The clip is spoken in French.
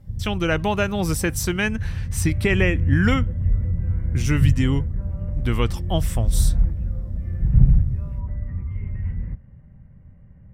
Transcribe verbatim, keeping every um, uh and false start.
de la bande-annonce de cette semaine, c'est quel est le jeu vidéo de votre enfance ?